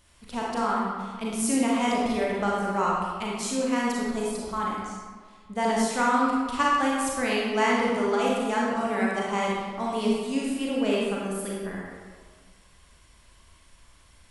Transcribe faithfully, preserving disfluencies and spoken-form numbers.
He kept on, and soon a head appeared above the rock, and two hands were placed upon it. Then a strong, cat-like spring landed the lithe young owner of the head only a few feet away from the sleeper.